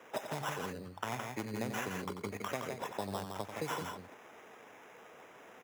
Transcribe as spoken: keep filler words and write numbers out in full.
Often I've been mentioned in credit for my proficiency.